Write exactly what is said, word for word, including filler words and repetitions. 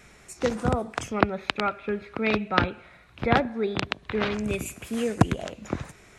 It's developed from the structures created by Dudley during this period.